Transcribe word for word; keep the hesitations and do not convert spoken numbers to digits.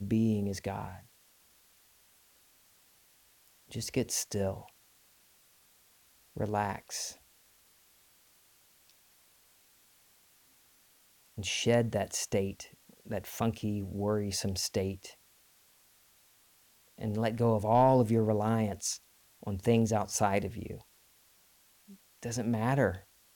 being is God. Just get still. Relax. And shed that state, that funky, worrisome state. And let go of all of your reliance on things outside of you. It doesn't matter